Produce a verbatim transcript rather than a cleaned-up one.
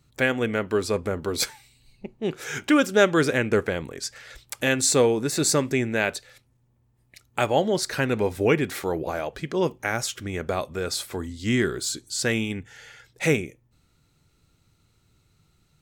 family members of members, to its members and their families. And so this is something that I've almost kind of avoided for a while. People have asked me about this for years, saying, hey,